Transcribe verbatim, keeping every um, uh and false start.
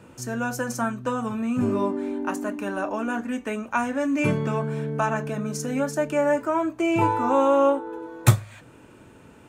Celos en Santo Domingo, hasta que las olas griten, ay bendito, para que mi sello se quede contigo.